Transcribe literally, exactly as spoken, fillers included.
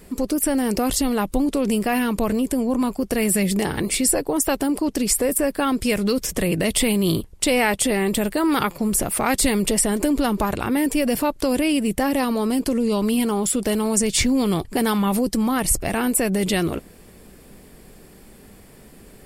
Am putut să ne întoarcem la punctul din care am pornit în urmă cu treizeci de ani și să constatăm cu tristețe că am pierdut trei decenii. Ceea ce încercăm acum să facem, ce se întâmplă în Parlament, e de fapt o reeditare a momentului o mie nouă sute nouăzeci și unu, când am avut mari speranțe de genul